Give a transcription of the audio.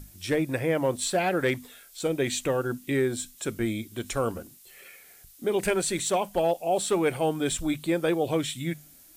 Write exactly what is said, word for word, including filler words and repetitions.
Jaden Ham on Saturday. Sunday's starter is to be determined. Middle Tennessee softball also at home this weekend. They will host U